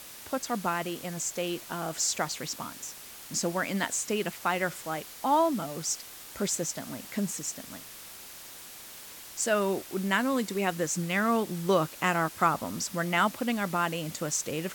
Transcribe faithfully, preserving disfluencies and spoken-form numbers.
puts our body in a state of stress response. And so we're in that state of fight or flight almost persistently, consistently. So not only do we have this narrow look at our problems, we're now putting our body into a state of